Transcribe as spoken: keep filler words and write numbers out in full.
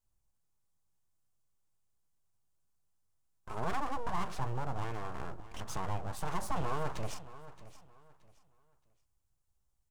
وانا بحب الاكشن برضه يعني، اكشنات، بس بحس ان هو كليشيه.